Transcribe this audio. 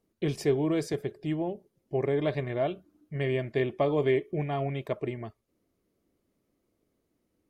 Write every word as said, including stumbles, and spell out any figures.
El seguro es efectivo, por regla general, mediante el pago de una única prima.